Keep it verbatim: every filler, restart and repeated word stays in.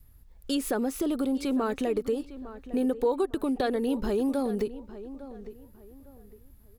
ఈ సమస్యల గురించి మాట్లాడితే నిన్ను పోగొట్టుకుంటానని భయంగా ఉంది.